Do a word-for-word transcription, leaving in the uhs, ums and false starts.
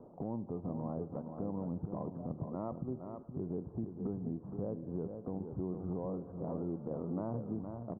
Contas anuais da Câmara Municipal de Campinápolis, exercício dois mil e sete, gestão do senhor Jorge Calil Bernardes.